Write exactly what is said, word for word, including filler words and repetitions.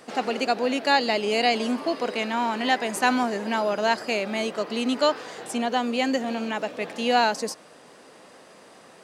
Esta política pública la lidera el INJU porque no, no la pensamos desde un abordaje médico-clínico, sino también desde una perspectiva socioeconómica.